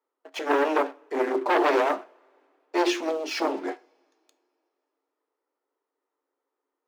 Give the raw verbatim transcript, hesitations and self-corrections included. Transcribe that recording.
actuel est le coréen Dae Swin Chung.